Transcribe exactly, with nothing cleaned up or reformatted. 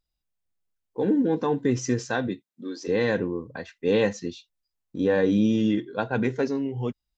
Como montar um P C, sabe? Do zero, as peças. E aí eu acabei fazendo um roteiro